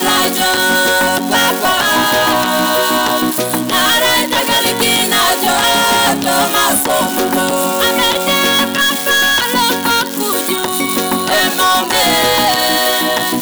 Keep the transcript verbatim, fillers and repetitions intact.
nacho papa nare tagaliki nacho tomaso amete papa lo kuju emome